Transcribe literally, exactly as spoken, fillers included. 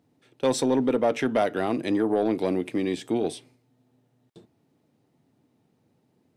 Tell us a little bit about your background and your role in Glenwood Community Schools.